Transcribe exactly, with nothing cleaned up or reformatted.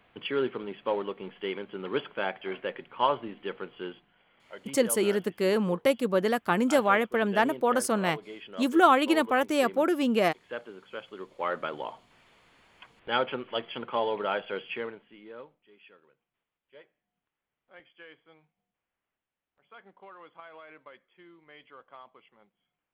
materially from these forward-looking statements and the risk factors that could cause these differences. நீச்சல் செய்யறதுக்கு முட்டைக்கு பதிலா கனிஞ்ச வாழைப்பழம் தானே போட சொன்னேன். இவ்ளோ அழுகின பழத்தையா போடுவீங்க? Now I'd like to turn the call over to iStar's Chairman and C E O, Jay Sugarman. Jay? Thanks, Jason. Our second quarter was highlighted by two major accomplishments.